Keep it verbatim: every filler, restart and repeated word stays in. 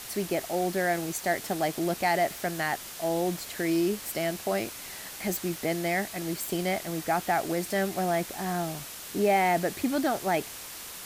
as we get older and we start to like look at it from that old tree standpoint, because we've been there and we've seen it and we've got that wisdom, we're like, oh, yeah, but people don't like